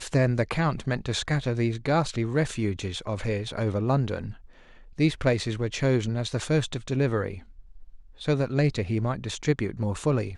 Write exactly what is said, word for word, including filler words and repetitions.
Then the Count meant to scatter these ghastly refuges of his over London. These places were chosen as the first of delivery, so that later he might distribute more fully.